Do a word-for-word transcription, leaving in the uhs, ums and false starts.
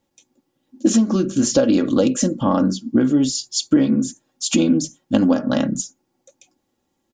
This includes the study of lakes and ponds, rivers, springs, streams, and wetlands.